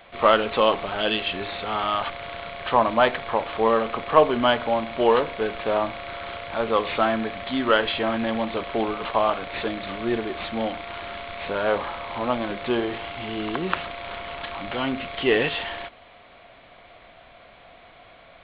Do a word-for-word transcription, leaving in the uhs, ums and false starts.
Prototype I had is just uh, trying to make a prop for it. I could probably make one for it, but um, as I was saying, with the gear ratio in there, once I pulled it apart, it seems a little bit small. So what I'm going to do is I'm going to get